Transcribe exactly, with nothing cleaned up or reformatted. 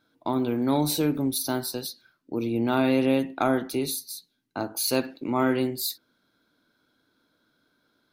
Under no circumstances would United Artists accept Martin's